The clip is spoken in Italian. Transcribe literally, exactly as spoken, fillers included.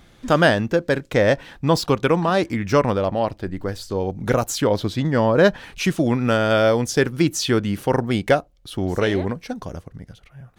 Perché non scorderò mai il giorno della morte di questo grazioso signore. Ci fu un, uh, un servizio di Formica su sì. Rai uno. C'è ancora Formica su Rai uno?